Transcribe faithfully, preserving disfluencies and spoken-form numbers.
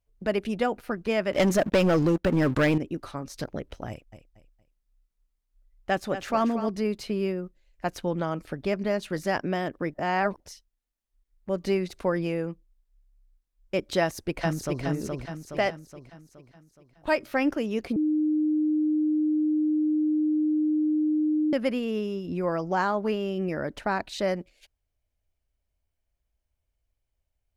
But if you don't forgive, it ends up being a loop in your brain that you constantly play. That's what That's trauma what tra- will do to you. That's what non-forgiveness, resentment, regret will do for you. It just becomes a becomes loop. Becomes a that, becomes, becomes, becomes, quite frankly, you can activity, you're allowing, your attraction.